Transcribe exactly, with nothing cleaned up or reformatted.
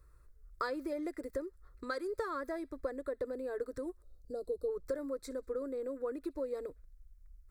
ఐదేళ్ల క్రితం మరింత ఆదాయపు పన్ను కట్టమని అడుగుతూ నాకొక ఉత్తరం వచ్చినప్పుడు నేను వణికిపోయాను.